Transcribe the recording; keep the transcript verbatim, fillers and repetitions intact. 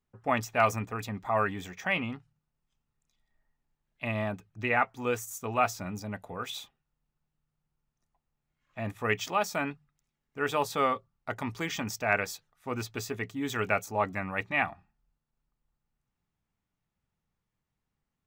Points two thousand thirteen Power User Training. And the app lists the lessons in a course. And for each lesson, there's also a completion status for the specific user that's logged in right now.